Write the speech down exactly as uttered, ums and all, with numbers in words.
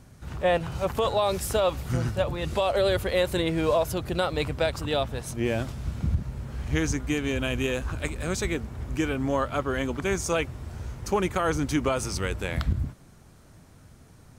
And a foot-long sub that we had bought earlier for Anthony, who also could not make it back to the office. Yeah. Here's to give you an idea. I, I wish I could get a more upper angle, but there's like twenty cars and two buses right there.